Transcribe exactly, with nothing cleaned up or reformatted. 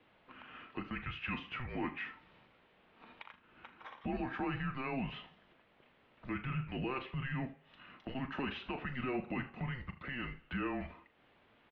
I think it's just too much. What I'm gonna try here now is, I did it in the last video, I'm gonna try stuffing it out by putting the pan down